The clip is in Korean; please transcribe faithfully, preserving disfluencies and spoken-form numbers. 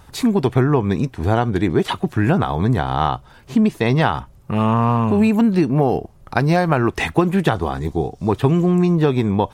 친구도 별로 없는 이 두 사람들이 왜 자꾸 불려 나오느냐. 힘이 세냐. 아. 그럼 이분들이 뭐 아니 할 말로 대권주자도 아니고 뭐 전 국민적인 뭐